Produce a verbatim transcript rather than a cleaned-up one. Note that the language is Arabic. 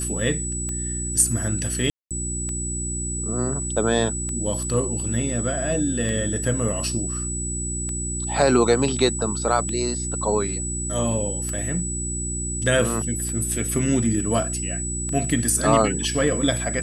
فؤاد، اسمها انت فين. مم. تمام. واختار اغنية بقى ل- لتامر عاشور. حلو، جميل جدا بصراحة، بلاي ليست قوية. اه فاهم. ده مم. في, في, في, في مودي دلوقتي يعني. ممكن تسألني اه بعد شوية اقول لك حاجات